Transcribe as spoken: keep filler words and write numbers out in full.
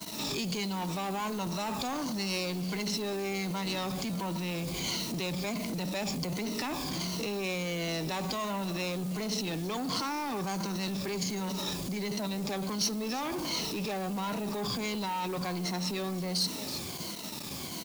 y que nos va a dar los datos del precio de varios tipos de, de, pez, de, pez, de pesca, eh, datos del precio en lonja o datos del precio directamente al consumidor, y que además recoge la localización de